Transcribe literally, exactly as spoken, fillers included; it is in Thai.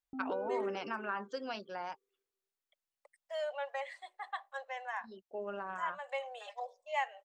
อ่ะโอ้แนะนำร้านจึ้งมาอีกแล้วคือมันเป็นมันเป็นแบบหมี่โกลาใช่มันเป็นหมี่ฮกเกี้ยน